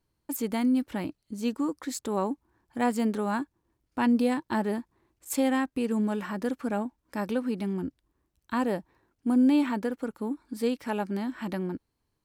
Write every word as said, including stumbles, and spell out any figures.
जिदाइननिफ्राय जिगु खृष्ट'आव राजेन्द्रआ पान्ड्या आरो चेरा पेरुमल हादोरफोराव गाग्लोबहैदोंमोन आरो मोन्नै हादोरफोरखौ जै खालामनो हादोंमोन।